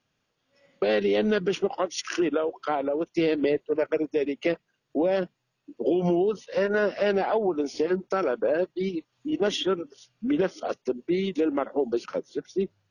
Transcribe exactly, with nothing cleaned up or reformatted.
لأن باش ما نقعدش تخيلة وقالة واتهامات ولا غير ذلك وغموض. أنا أنا أول إنسان طلب بنشر الملف الطبي للمرحوم بشخص شخصي